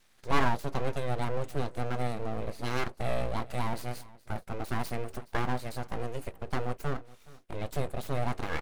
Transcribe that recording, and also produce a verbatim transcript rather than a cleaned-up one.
Claro, eso también te ayudaría mucho en el tema de movilizarte, ya que a veces, pues como sabes, hay muchos paros y eso también dificulta mucho el hecho de incluso ir a trabajar.